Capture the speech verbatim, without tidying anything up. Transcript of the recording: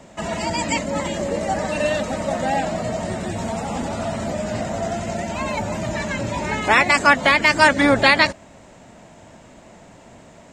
टाटा कर टाटा कर व्यू टाटा।